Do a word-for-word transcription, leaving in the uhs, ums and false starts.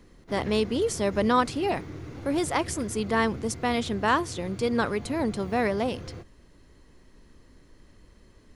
That may be, sir, but not here, for His Excellency dined with the Spanish ambassador and did not return till very late.